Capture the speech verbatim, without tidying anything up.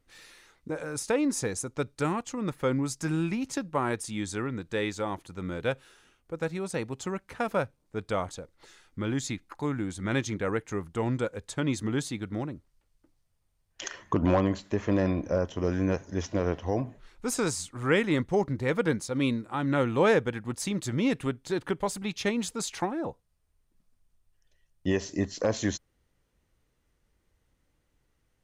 Uh, Steyn says that the data on the phone was deleted by its user in the days after the murder, but that he was able to recover the data. Malusi Qulu is Managing Director of Donda Attorneys. Malusi, good morning. Good morning, Stephen, and uh, to the listener at home. This is really important evidence. I mean, I'm no lawyer, but it would seem to me it would it could possibly change this trial. Yes, it's as you